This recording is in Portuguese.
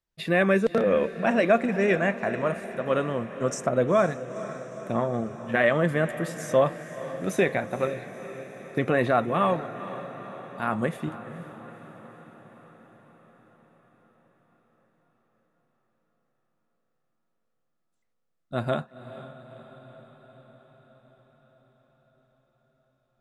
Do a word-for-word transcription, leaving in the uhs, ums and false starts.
né? Mas o, o mais legal é que ele veio, né, cara? Ele mora, tá morando em outro estado agora, então já é um evento por si só. E você, cara, tá, plane- tem planejado algo? Ah, mãe e filho. Aham.